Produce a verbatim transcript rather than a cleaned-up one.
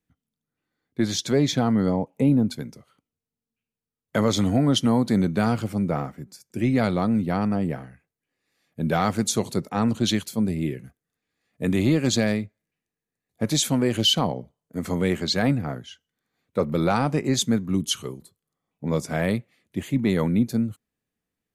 Dit is twee Samuel eenentwintig. Er was een hongersnood in de dagen van David, drie jaar lang, jaar na jaar. En David zocht het aangezicht van de Heere. En de Heere zei: Het is vanwege Saul en vanwege zijn huis, dat beladen is met bloedschuld, omdat hij de Gibeonieten